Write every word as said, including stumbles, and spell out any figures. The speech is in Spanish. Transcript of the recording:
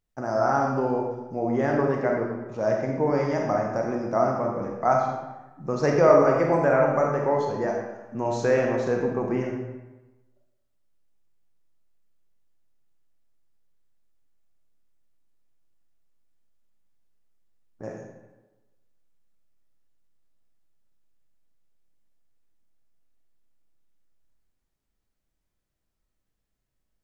nadando, moviéndote, en cambio, tú sabes que en Coveñas vas a estar limitado en cuanto al espacio. Entonces hay que, evalu- hay que ponderar un par de cosas ya. No sé, no sé, ¿tú qué opinas? Eh,